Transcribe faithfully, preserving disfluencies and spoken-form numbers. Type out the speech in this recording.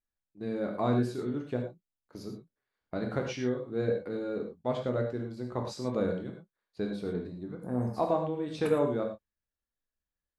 e, ailesi ölürken kızın hani kaçıyor ve e, baş karakterimizin kapısına dayanıyor. Senin söylediğin gibi. Evet. Adam da onu içeri alıyor.